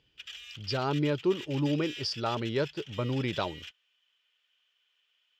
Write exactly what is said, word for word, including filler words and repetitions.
Jamiatul Uloom الاسلامیة Banuri town